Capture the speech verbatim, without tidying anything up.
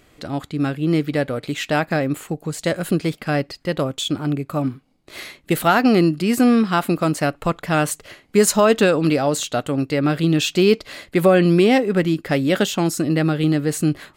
Auch die Marine wieder deutlich stärker im Fokus der Öffentlichkeit der Deutschen angekommen. Wir fragen in diesem Hafenkonzert-Podcast, wie es heute um die Ausstattung der Marine steht. Wir wollen mehr über die Karrierechancen in der Marine wissen